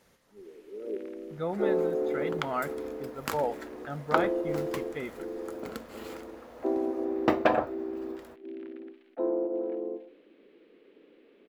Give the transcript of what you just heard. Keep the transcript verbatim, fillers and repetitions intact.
Gomez's trademark is the bold and bright hues he favors.